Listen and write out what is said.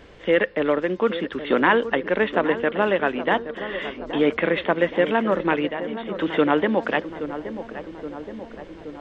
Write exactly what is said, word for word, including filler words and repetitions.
el orden constitucional, hay que restablecer la legalidad y hay que restablecer la normalidad institucional democrática.